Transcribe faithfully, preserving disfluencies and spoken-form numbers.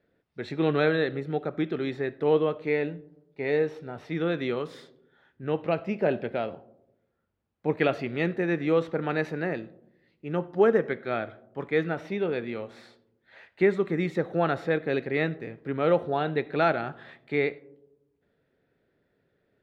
Versículo nueve del mismo capítulo dice, todo aquel que es nacido de Dios no practica el pecado, porque la simiente de Dios permanece en él, y no puede pecar, porque es nacido de Dios. ¿Qué es lo que dice Juan acerca del creyente? Primero, Juan declara que